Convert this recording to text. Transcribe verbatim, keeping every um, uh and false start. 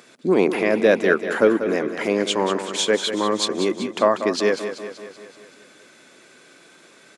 You ain't had that there coat and them pants on for six months, and yet you talk as if...